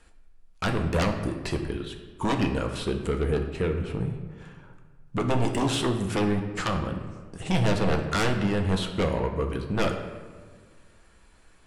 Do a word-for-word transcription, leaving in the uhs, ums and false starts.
I don't doubt that Tip is good enough, said Featherhead carelessly. But then it is so very common. He hasn't an idea in his skull above his nut.